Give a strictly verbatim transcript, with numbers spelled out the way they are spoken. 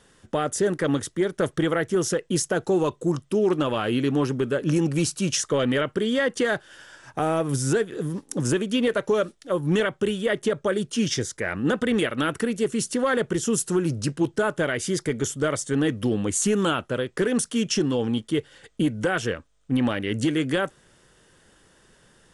по оценкам экспертов, превратился из такого культурного или, может быть, да, лингвистического мероприятия в заведение такое мероприятие политическое. Например, на открытии фестиваля присутствовали депутаты Российской Государственной Думы, сенаторы, крымские чиновники и даже, внимание, делегат